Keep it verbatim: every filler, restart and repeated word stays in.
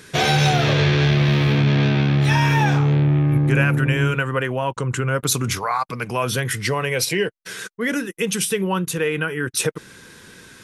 Good afternoon, everybody. Welcome to another episode of Dropping the Gloves. Thanks for joining us here. We got an interesting one today, not your typical